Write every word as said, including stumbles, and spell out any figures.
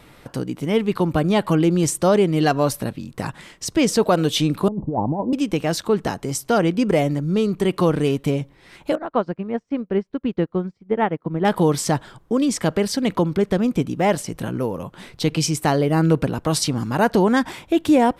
di tenervi compagnia con le mie storie nella vostra vita. Spesso quando ci incontriamo mi dite che ascoltate storie di brand mentre correte. È una cosa che mi ha sempre stupito, è considerare come la corsa unisca persone completamente diverse tra loro. C'è chi si sta allenando per la prossima maratona e chi è